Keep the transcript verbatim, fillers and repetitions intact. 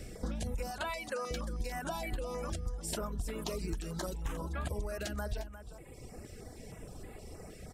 Girl, I know, girl, I know something that you do not know. Oh, whether or not